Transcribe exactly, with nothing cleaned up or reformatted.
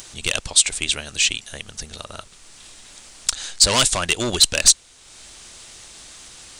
You get apostrophes around the sheet name and things like that. So I find it always best